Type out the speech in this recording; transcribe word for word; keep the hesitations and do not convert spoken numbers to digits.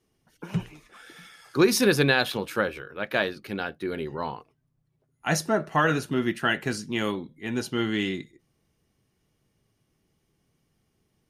Gleason is a national treasure. That guy cannot do any wrong. I spent part of this movie trying, because, you know, in this movie,